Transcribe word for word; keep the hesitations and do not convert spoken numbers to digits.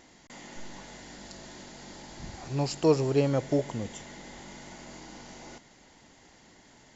ну что ж время пукнуть